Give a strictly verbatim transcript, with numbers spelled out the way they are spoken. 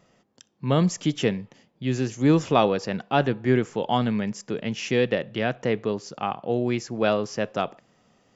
Mum's Kitchen uses real flowers and other beautiful ornaments to ensure that their tables are always well set up